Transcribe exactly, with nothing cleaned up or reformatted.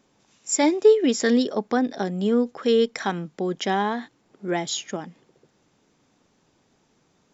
Sandy recently opened A New Kueh Kemboja Restaurant